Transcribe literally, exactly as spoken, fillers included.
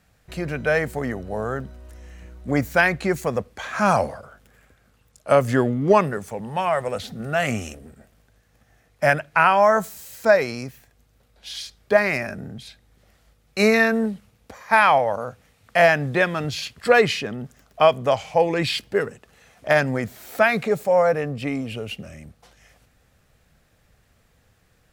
Thank you today for your word. We thank you for the power of your wonderful, marvelous name. And our faith stands in power and demonstration of the Holy Spirit. And we thank you for it in Jesus' name.